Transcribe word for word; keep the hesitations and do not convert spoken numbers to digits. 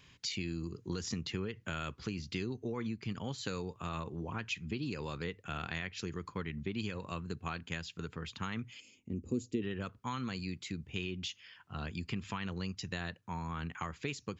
to listen to it, uh, please do. Or you can also uh, watch video of it. Uh, I actually recorded video of the podcast for the first time and posted it up on my YouTube page. Uh, you can find a link to that on our Facebook